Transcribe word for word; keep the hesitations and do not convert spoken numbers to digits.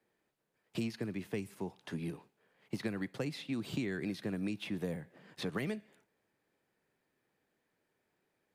He's going to be faithful to you. He's going to replace you here, and he's going to meet you there. I said, Raymond,